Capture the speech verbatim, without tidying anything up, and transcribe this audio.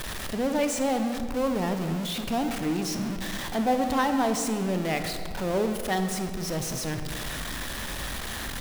But as I said, poor laddie, she can't reason, and by the time I see her next, her old fancy possesses her.